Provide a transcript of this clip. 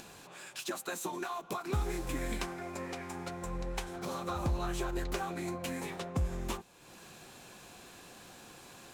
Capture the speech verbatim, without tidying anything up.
Šťastné jsou naopak maminky, hlava holá, žádné pramínky.